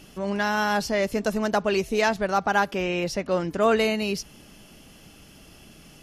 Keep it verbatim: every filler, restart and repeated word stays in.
Unas eh, ciento cincuenta policías, ¿verdad?, para que se controlen y